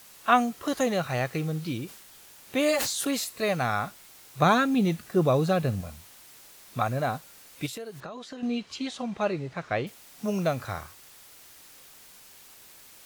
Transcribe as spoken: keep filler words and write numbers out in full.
आं फोथायनो हायाखैमोन दि बे स्विस ट्रेनआ बा मिनिट गोबाव जादोंमोन, मानोना बिसोर गावसोरनि थि समफारिनि थाखाय मुंदांखा।